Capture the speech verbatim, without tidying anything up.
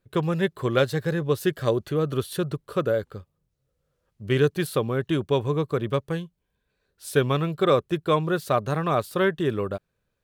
ଲୋକମାନେ ଖୋଲା ଜାଗାରେ ବସି ଖାଉଥିବା ଦୃଶ୍ୟ ଦୁଃଖଦାୟକ। ବିରତି ସମୟଟି ଉପଭୋଗ କରିବା ପାଇଁ ସେମାନଙ୍କର ଅତି କମ୍‌ରେ ସାଧାରଣ ଆଶ୍ରୟଟିଏ ଲୋଡ଼ା।